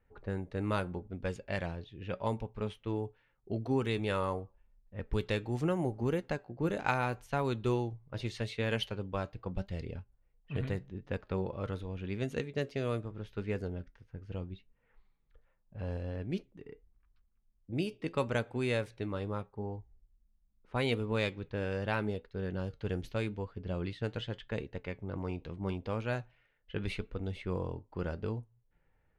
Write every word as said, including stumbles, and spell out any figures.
ten, ten MacBook bez Era, że on po prostu u góry miał płytę główną, u góry, tak u góry, a cały dół, znaczy w sensie reszta to była tylko bateria. Że mhm. te, tak to rozłożyli, więc ewidentnie oni po prostu wiedzą, jak to tak zrobić. E, mi, mi tylko brakuje w tym iMacu, fajnie by było jakby te ramię, które, na którym stoi, było hydrauliczne troszeczkę i tak jak na monitor, w monitorze, żeby się podnosiło góra-dół.